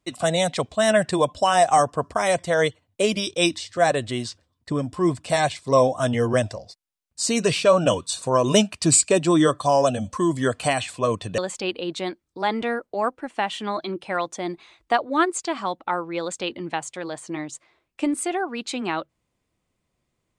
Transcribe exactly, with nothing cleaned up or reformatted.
financial planner to apply our proprietary eighty-eight strategies to improve cash flow on your rentals. See the show notes for a link to schedule your call and improve your cash flow today. Real estate agent, lender, or professional in Carrollton that wants to help our real estate investor listeners, consider reaching out